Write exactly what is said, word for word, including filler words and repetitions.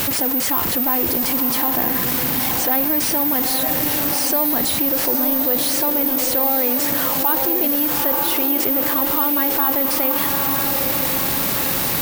So we survived into each other. So I heard so much, so much beautiful language, so many stories. Walking beneath the trees in the compound, my father would say,